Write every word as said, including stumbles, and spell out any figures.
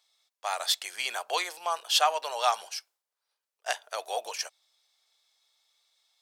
Παρασκευή είναι απόγευμα, Σάββατον ο γάμος. Ε, εγώ κόκοσα.